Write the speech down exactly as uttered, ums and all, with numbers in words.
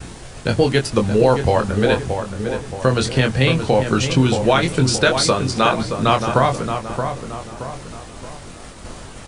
Then we'll get to the more part in a minute. From his campaign coffers to his wife and stepsons, not not for profit.